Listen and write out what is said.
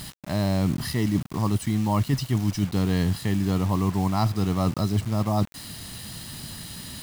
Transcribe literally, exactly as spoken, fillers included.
خیلی حالا توی این مارکتی که وجود داره خیلی داره حالا رونق داره و ازش میتونن راحت